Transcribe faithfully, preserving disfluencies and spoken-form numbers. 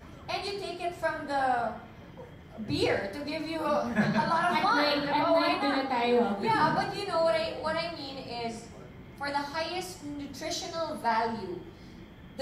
And you take it from the beer to give you a, a lot of fun. Oh, why not? Yeah, but you know what I what I mean is, for the highest nutritional value,